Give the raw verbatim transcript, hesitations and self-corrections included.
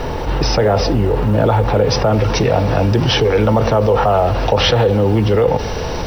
isagaas iyo meelaha kale standardkii aan aan dib u soo celino marka hadda waxa qorshaha inuu ugu jiro